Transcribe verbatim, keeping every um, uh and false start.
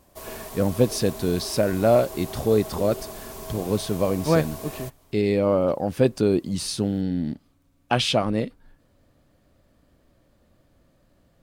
Et en fait, cette salle-là est trop étroite pour recevoir une ouais, scène. Okay. Et euh, en fait, euh, ils sont acharnés.